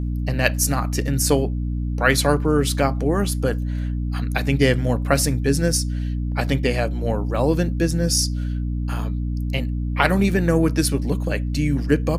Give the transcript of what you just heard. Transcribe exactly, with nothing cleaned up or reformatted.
And that's not to insult Bryce Harper or Scott Boras, but um, I think they have more pressing business. I think they have more relevant business. Um, and I don't even know what this would look like. Do you rip up